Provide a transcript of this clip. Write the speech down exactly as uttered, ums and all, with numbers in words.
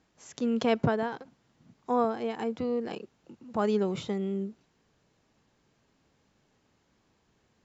skincare product oh ya I do like body lotion